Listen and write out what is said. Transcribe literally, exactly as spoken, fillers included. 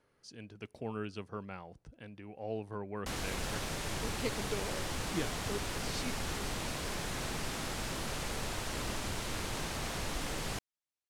into the corners of her mouth and do all of her work there. Or kick a door. Yeah. Or she